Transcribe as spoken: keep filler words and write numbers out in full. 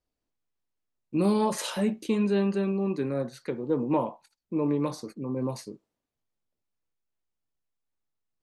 まあ、最近全然飲んでないですけど、でも、まあ、飲みます飲めます。